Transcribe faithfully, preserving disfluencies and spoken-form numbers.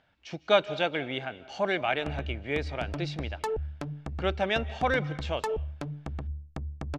주가 조작을 위한 펄을 마련하기 위해서란 뜻입니다. 그렇다면 펄을 붙여